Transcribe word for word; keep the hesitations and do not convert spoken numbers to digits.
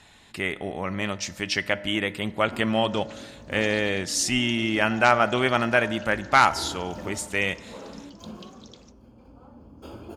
che o almeno ci fece capire che in qualche modo eh, si andava, dovevano andare di pari passo queste